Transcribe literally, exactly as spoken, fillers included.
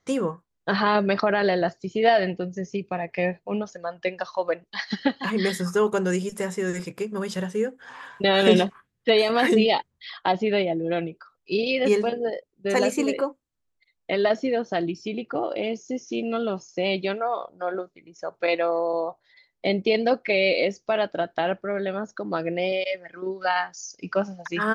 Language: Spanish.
Activo. Ajá, mejora la elasticidad, entonces sí, para que uno se mantenga joven. Ay, me asustó cuando dijiste ácido. Dije, ¿qué? ¿Me voy a echar ácido? No, no, no. Ay, Se llama así ay. á- ácido hialurónico. Y ¿Y después el de- del ácido, salicílico? el ácido salicílico, ese sí no lo sé, yo no, no lo utilizo, pero entiendo que es para tratar problemas como acné, verrugas y cosas así.